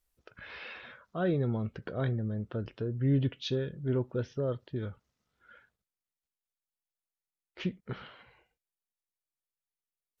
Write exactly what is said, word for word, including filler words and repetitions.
Aynı mantık, aynı mentalite. Büyüdükçe bürokrasi artıyor. Kü-